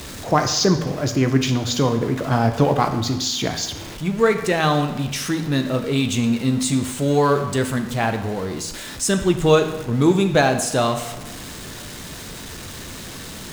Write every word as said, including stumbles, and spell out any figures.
quite as simple as the original story that we uh, thought about them seemed to suggest. You break down the treatment of aging into four different categories. Simply put, removing bad stuff,